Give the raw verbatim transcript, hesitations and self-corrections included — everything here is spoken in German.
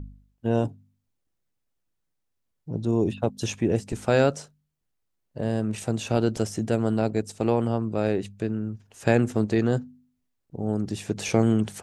Ja, also ich habe das Spiel echt gefeiert. Ähm, ich fand es schade, dass die Denver Nuggets verloren haben, weil ich bin Fan von denen und ich würde schon